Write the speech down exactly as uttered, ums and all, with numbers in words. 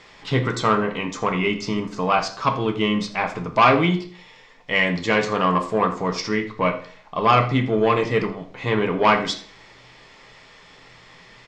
kick returner in twenty eighteen for the last couple of games after the bye week. And the Giants went on a four and four streak, but a lot of people wanted him at wide receiver.